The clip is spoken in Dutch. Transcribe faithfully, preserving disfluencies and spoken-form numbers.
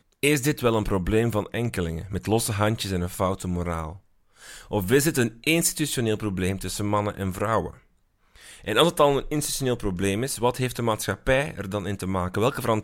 Is dit wel een probleem van enkelingen, met losse handjes en een foute moraal? Of is het een institutioneel probleem tussen mannen en vrouwen? En als het al een institutioneel probleem is, wat heeft de maatschappij er dan in te maken? Welke